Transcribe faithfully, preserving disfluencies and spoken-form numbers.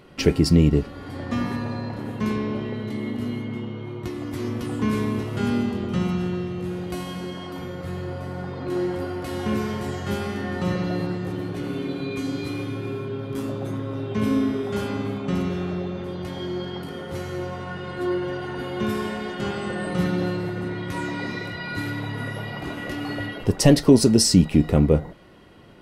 trick is needed. The tentacles of the sea cucumber